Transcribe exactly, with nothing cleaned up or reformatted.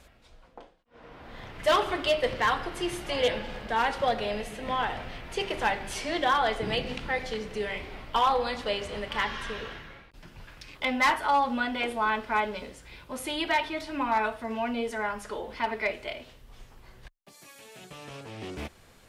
Don't forget the faculty student dodgeball game is tomorrow. Tickets are two dollars and may be purchased during all lunch waves in the cafeteria. And that's all of Monday's Lion Pride news. We'll see you back here tomorrow for more news around school. Have a great day.